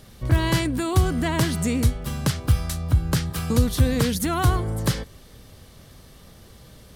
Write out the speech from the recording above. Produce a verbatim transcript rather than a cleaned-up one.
Пройдут дожди, лучшее ждет.